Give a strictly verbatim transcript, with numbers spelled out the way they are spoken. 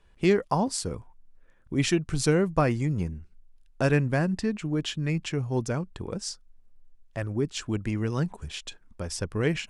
Here also we should preserve by union an advantage which nature holds out to us, and which would be relinquished by separation.